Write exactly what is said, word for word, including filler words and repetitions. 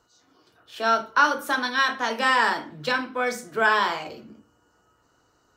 Shout out sa mga taga Jumpers Drive.